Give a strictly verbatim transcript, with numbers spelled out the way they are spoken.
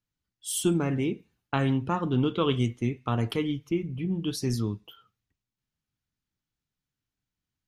Semallé a une part de notoriété par la qualité d'une de ses hôtes.